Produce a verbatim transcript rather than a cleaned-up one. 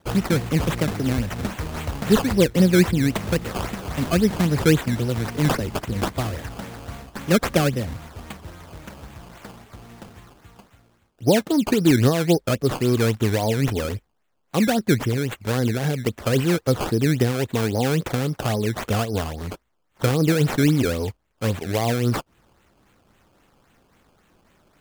Future of Infrastructure Management. This is where innovation meets TechTalk, and every conversation delivers insights to inspire. Let's dive in. Welcome to the inaugural episode of The Rollins Way. I'm Doctor James Brown, and I have the pleasure of sitting down with my longtime colleague, Scott Rollins, founder and C E O of Rollins.